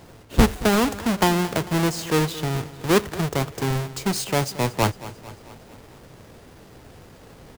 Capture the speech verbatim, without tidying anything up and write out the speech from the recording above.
He found combining administration with conducting too stressful for him.